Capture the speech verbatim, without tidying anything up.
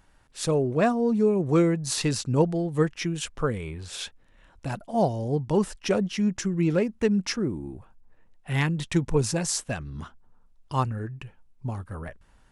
So well your words his noble virtues praise, that all both judge you to relate them true, and to possess them, honoured Margaret.